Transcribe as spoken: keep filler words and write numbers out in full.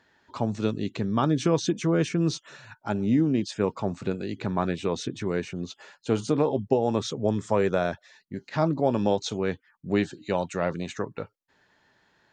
confident that you can manage those situations, and you need to feel confident that you can manage those situations. So it's a little bonus one for you there. You can go on a motorway with your driving instructor.